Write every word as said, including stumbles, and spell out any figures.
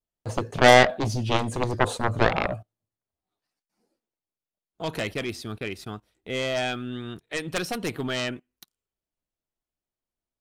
queste tre esigenze che si possono creare. Ok, chiarissimo, chiarissimo. Ehm, è interessante come